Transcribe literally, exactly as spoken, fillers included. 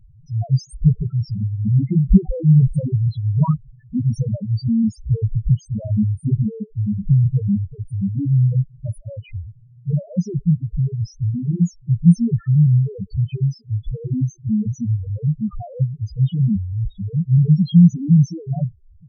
That's typical something. You can put all the photos you want. You can say that this is to push the out in the video, and you can put it in the video. That's all true. But I also think that for the students, if you see a common number of teachers and employees who listen to the learning college, especially in the next year, and there's a chance that you can see a lot